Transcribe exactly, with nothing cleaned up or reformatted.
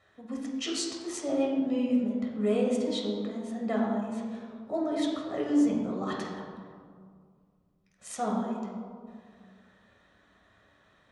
With just the same movement, raised her shoulders and eyes, almost closing the latter. Sighed.